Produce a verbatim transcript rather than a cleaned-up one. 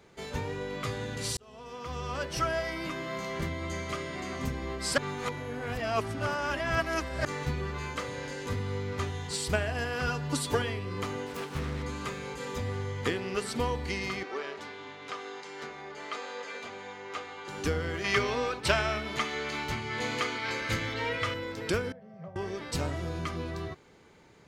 Smell the spring in the smoky wind. Dirty old town, dirty old town.